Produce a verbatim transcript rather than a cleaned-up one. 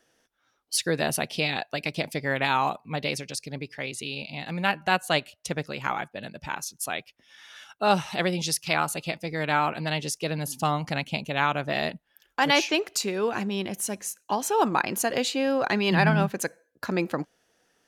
screw this. I can't, like, I can't figure it out. My days are just going to be crazy. And I mean, that that's like typically how I've been in the past. It's like, oh, everything's just chaos. I can't figure it out. And then I just get in this funk and I can't get out of it. And which... I think too, I mean, it's like also a mindset issue. I mean, mm-hmm. I don't know if it's a coming from